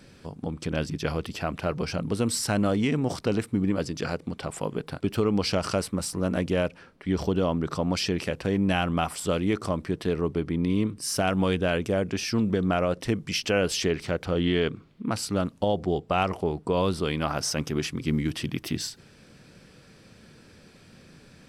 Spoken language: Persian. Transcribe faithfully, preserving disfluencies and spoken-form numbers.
ممکن از یه جهاتی کمتر باشن، بازم صنایع مختلف می‌بینیم از این جهت متفاوتن. به طور مشخص مثلا اگر توی خود آمریکا ما شرکت‌های نرم افزاری کامپیوتر رو ببینیم، سرمایه درگردشون به مراتب بیشتر از شرکت‌های مثلا آب و برق و گاز و اینا هستن که بهش میگیم یوتیلیتیز.